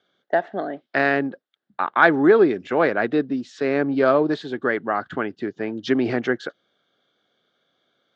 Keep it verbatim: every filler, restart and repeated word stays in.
Definitely. And I I really enjoy it. I did the Sam Yo, this is a great Rock twenty-two thing, Jimi Hendrix